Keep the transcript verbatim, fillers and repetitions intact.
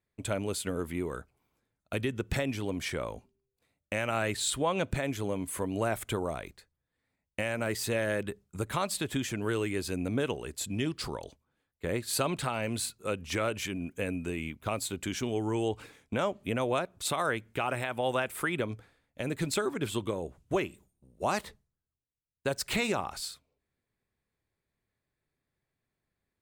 time listener or viewer, I did the pendulum show, and I swung a pendulum from left to right. And I said, the Constitution really is in the middle. It's neutral. Okay. Sometimes a judge and, and the Constitution will rule, no, you know what? Sorry, got to have all that freedom. And the conservatives will go, wait, what? That's chaos.